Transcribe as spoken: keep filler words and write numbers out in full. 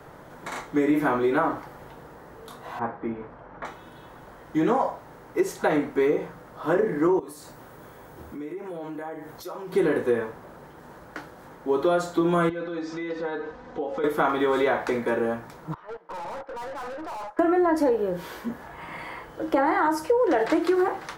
मेरी फैमिली ना happy. You know इस टाइम पे हर रोज मेरे मॉम डैड जम के लड़ते हैं। वो तो आज तुम आई हो तो इसलिए शायद परफेक्ट फैमिली वाली एक्टिंग कर रहे हैं। भाई गॉड, तुम्हारी फैमिली को ऑस्कर मिलना चाहिए। क्या है, आज क्यों लड़ते क्यों है?